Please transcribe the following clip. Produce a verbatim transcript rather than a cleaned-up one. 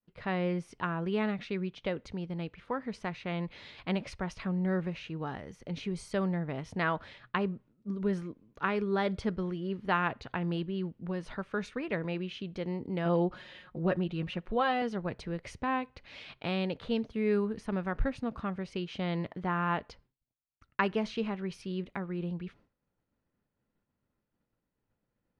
because uh, Leanne actually reached out to me the night before her session and expressed how nervous she was. And she was so nervous. Now, I was I led to believe that I maybe was her first reader. Maybe she didn't know what mediumship was or what to expect. And it came through some of our personal conversation that I guess she had received a reading before.